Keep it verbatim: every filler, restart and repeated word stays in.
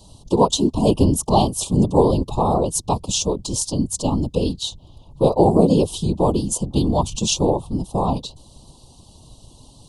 The watching pagans glanced from the brawling pirates back a short distance down the beach, where already a few bodies had been washed ashore from the fight.